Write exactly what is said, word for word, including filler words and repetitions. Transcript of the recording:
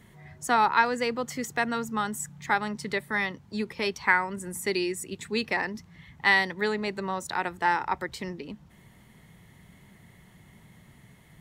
So I was able to spend those months traveling to different U K towns and cities each weekend and really made the most out of that opportunity.